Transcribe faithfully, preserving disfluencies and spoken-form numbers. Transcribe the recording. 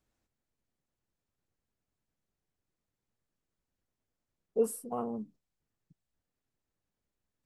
Eu falo.